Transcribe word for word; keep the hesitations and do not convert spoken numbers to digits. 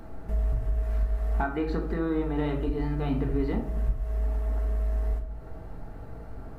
आप देख सकते हो ये मेरा एप्लीकेशन का इंटरफेस है।